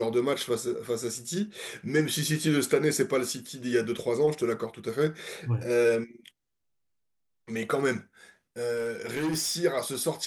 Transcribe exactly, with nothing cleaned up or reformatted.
genre de match face à, face à City, même si City de cette année, c'est pas le City d'il y a deux trois ans, je te l'accorde tout à fait. Ouais. Euh, mais quand même, euh, réussir à se sortir